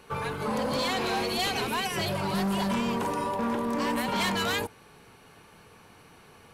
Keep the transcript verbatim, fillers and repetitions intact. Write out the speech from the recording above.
Adrián, Adrián, avanza, hijo, avanza.